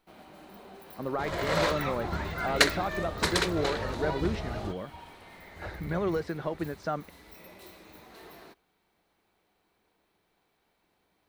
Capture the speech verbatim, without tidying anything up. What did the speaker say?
on the right, in Illinois. Uh, they talked about the Civil War and the Revolutionary War. Miller listened, hoping that some